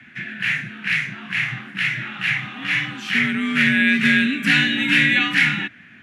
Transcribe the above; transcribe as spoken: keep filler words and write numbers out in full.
شروع دلتنگی